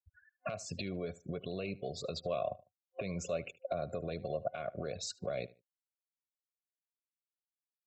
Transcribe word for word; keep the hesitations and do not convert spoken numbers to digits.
has to do with, with labels as well. Things like uh, the label of at risk, right?